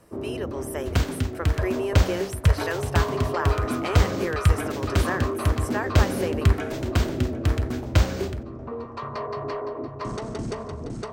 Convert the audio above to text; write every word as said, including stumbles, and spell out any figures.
Beatable savings, from premium gifts to show-stopping flowers and irresistible desserts. Start by saving